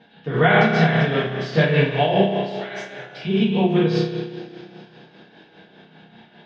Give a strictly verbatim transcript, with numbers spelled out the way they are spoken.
The rat detective studying all those rats that are taking over the